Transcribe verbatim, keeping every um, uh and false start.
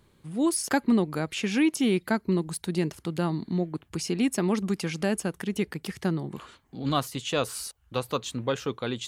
вуз. Как много общежитий, как много студентов туда могут поселиться? Может быть, ожидается открытие каких-то новых? У нас сейчас достаточно большое количество